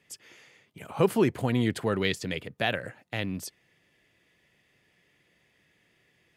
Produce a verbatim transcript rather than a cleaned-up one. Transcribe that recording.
you know, hopefully pointing you toward ways to make it better. And